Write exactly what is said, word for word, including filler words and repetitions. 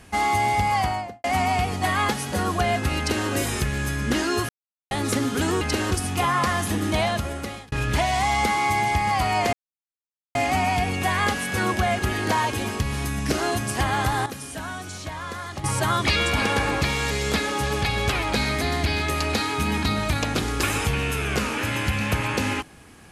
That's the way we do it. New friends and blue skies that never end. Hey, that's the way we like it. Good times, sunshine, and summertime.